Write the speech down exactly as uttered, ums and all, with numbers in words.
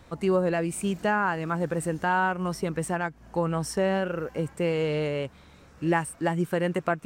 Motivos de la visita, además de presentarnos y empezar a conocer este, las, las diferentes particularidades